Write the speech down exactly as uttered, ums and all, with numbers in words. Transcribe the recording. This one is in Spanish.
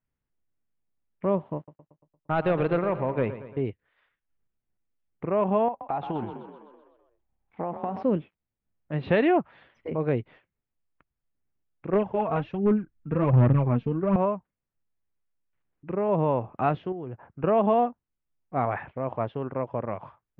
Rojo. Ah, tengo que apretar el rojo, ok. Sí. Rojo, azul. Rojo, azul. ¿En serio? Sí. Ok. Rojo, azul, rojo, rojo, azul, rojo. Rojo, azul, rojo. Ah, bueno, rojo, azul, rojo, rojo.